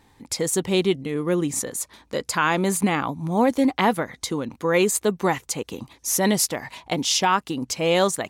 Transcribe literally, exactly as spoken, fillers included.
Anticipated new releases. The time is now more than ever to embrace the breathtaking, sinister, and shocking tales that